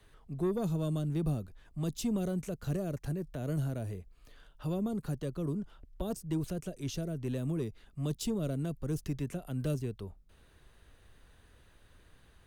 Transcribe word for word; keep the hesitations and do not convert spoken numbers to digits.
गोवा हवामान विभाग मच्छीमारांचा खऱ्या अर्थाने तारणहार आहे. हवामान खात्याकडून पाच दिवसाचा इशारा दिल्यामुळे मच्छीमारांना परिस्थितीचा अंदाज येतो.